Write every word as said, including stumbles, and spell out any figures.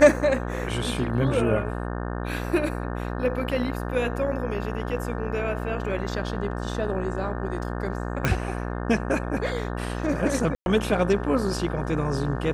Je suis le même joueur. Euh... L'apocalypse peut attendre, mais j'ai des quêtes secondaires à faire. Je dois aller chercher des petits chats dans les arbres ou des trucs comme ça. Ça permet de faire des pauses aussi quand t'es dans une quête.